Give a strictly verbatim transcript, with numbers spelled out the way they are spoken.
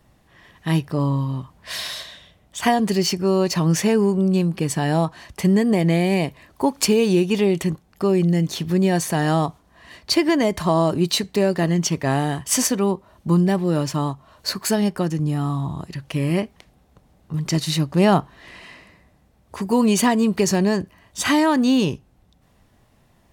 아이고. 사연 들으시고 정세욱님께서요. 듣는 내내 꼭 제 얘기를 듣고 있는 기분이었어요. 최근에 더 위축되어 가는 제가 스스로 못나 보여서 속상했거든요. 이렇게 문자 주셨고요. 구공이사님께서는 사연이